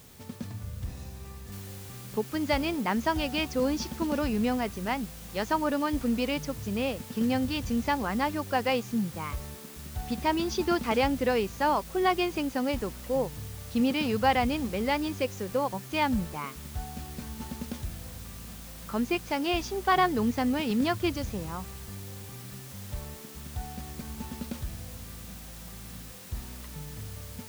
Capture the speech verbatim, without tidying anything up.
복분자는 남성에게 좋은 식품으로 유명하지만 여성 호르몬 분비를 촉진해 갱년기 증상 완화 효과가 있습니다. 비타민C도 다량 들어있어 콜라겐 생성을 돕고 기미를 유발하는 멜라닌 색소도 억제합니다. 검색창에 신바람 농산물 입력해주세요.